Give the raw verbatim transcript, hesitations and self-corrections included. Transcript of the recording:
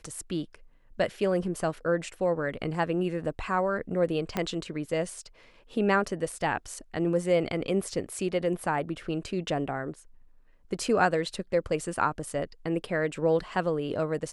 to speak, but feeling himself urged forward and having neither the power nor the intention to resist, he mounted the steps and was in an instant seated inside between two gendarmes. The two others took their places opposite, and the carriage rolled heavily over the